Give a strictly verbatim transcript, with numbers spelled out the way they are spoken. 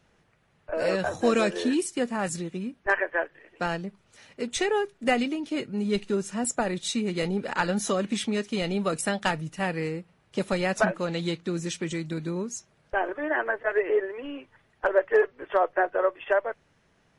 خوراکی است یا تزریقی؟ نه تزریقی. بله. چرا دلیل این که یک دوز هست برای چیه؟ یعنی الان سوال پیش میاد که یعنی این واکسن قوی تره، کفایت بله. میکنه یک دوزش به جای دو دوز؟ بله. ببین از نظر علمی البته صاحب نظرها بیشتر باید